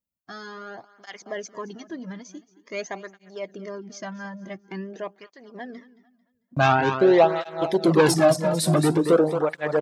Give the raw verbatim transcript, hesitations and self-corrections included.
uh, baris-baris codingnya tuh gimana sih? Kayak sampai dia tinggal bisa nge-drag and drop itu gimana? Nah, itu yang itu tugasnya sebagai tutor buat ngajar